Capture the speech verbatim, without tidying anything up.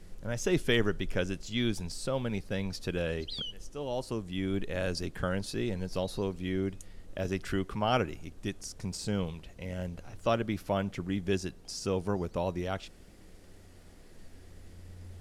And I say favorite because it's used in so many things today. It's still also viewed as a currency, and it's also viewed as a true commodity. It gets consumed. And I thought it'd be fun to revisit silver with all the action.